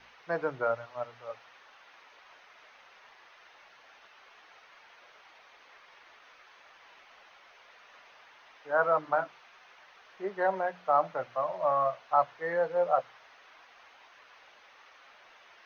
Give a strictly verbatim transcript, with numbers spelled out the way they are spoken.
Legender है हमारे साथ। यार अब मैं ठीक है, मैं एक काम करता हूँ, अ, आपके अगर आप